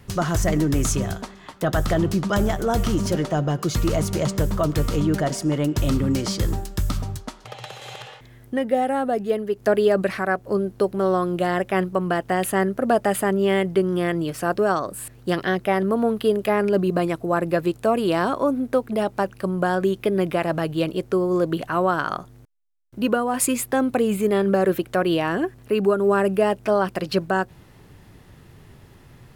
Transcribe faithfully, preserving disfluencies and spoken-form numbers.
Bahasa Indonesia. Dapatkan lebih banyak lagi cerita bagus di sbs.com.au garis miring Indonesian. Negara bagian Victoria berharap untuk melonggarkan pembatasan perbatasannya dengan New South Wales, yang akan memungkinkan lebih banyak warga Victoria untuk dapat kembali ke negara bagian itu lebih awal. Di bawah sistem perizinan baru Victoria, ribuan warga telah terjebak